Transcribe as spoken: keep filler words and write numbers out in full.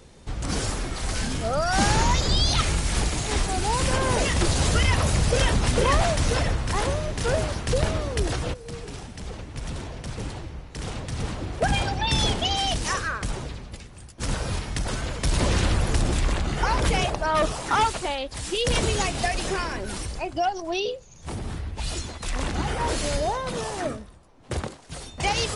Okay, so, okay, he hit me like thirty times. Let's go, Luis. Whatever. There you go.